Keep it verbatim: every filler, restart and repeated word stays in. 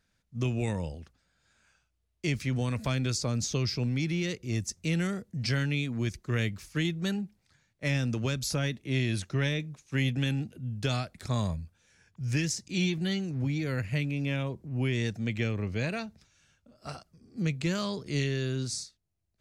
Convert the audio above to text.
the world. If you want to find us on social media, it's Inner Journey with Greg Friedman, and the website is greg friedman dot com. This evening, we are hanging out with Miguel Rivera. Uh, Miguel is